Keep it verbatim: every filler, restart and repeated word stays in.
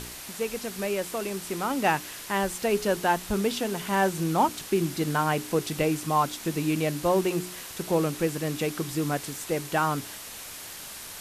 Executive Mayor Solly Msimanga has stated that permission has not been denied for today's march to the Union buildings to call on President Jacob Zuma to step down.